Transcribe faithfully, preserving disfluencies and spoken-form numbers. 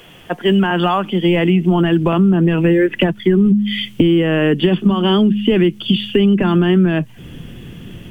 Catherine Major qui réalise mon album, ma merveilleuse Catherine. Et euh, Jeff Morin aussi, avec qui je signe quand même... Euh,